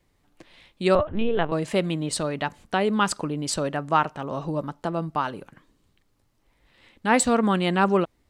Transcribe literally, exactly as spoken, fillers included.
Jo niillä voi feminisoida tai maskulinisoida vartaloa huomattavan paljon. Naishormonien avulla